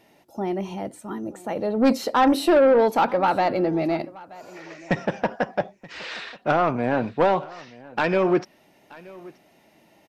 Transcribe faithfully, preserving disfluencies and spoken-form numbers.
plan ahead. So I'm excited, which I'm sure we'll talk about that in a minute. Oh man. Well, I know with, I know with